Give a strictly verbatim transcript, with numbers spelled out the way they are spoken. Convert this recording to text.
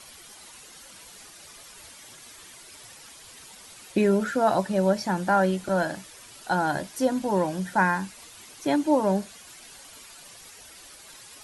比如说 OK 我想到一个呃肩部溶发，肩部溶